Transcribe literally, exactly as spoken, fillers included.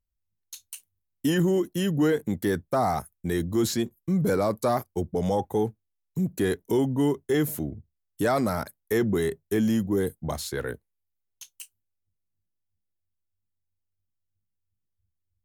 Ihu igwe nke taa na-egosi mbelata okpomọkụ nke ogo efu yana egbe eluigwe gbasiri.